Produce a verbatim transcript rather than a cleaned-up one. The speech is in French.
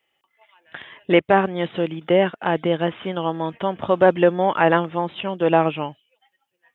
L'épargne solidaire a des racines remontant probablement à l'invention de l'argent.